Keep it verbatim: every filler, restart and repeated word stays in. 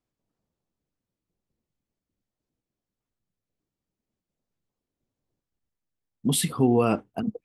بصي، هو انا